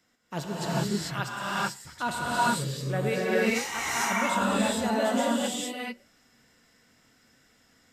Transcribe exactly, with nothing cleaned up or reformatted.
Ας μην τις χάσεις. Άστο. Δηλαδή, αμέσως